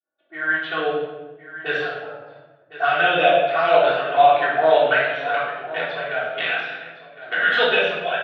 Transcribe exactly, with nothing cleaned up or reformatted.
Spiritual disciplines. Now, I know that title doesn't rock your world and make you sit up in your pants like a, yes, spiritual discipline.